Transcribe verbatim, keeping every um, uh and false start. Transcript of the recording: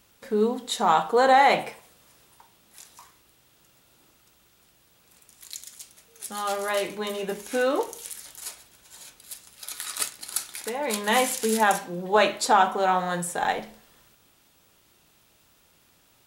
Cool chocolate egg. All right, Winnie the Pooh. Very nice. We have white chocolate on one side.